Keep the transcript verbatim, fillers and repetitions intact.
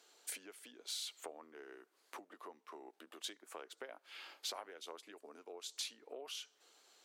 fireogfirs foran øh, publikum på Biblioteket Frederiksberg, så har vi altså også lige rundet vores ti års